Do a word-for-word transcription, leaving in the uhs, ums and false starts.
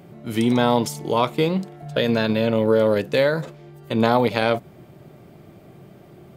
V-mount locking, tighten that nano rail right there, and now we have